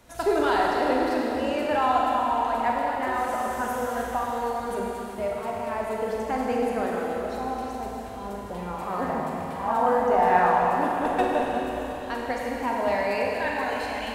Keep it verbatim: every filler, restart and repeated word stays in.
It's too much. I think we should leave it all at home. Like everyone now is all constantly on their phones and they have iPads. Like there's ten things going on. We should all just like calm down. Calm down. Power down. I'm Kristen Cavallari.